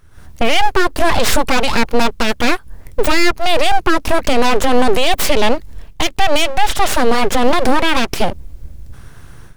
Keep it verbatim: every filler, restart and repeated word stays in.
ঋণপত্র ইস্যুকারী আপনার টাকা যা আপনি ঋণপত্র কেনার জন্য দিয়েছিলেন একটি নির্দিষ্ট সময়ের জন্য ধরে রাখে।